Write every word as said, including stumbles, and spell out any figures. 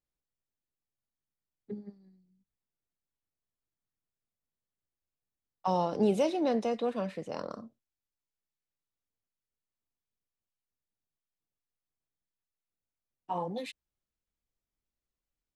嗯，哦，你在这边待多长时间了？哦，那是。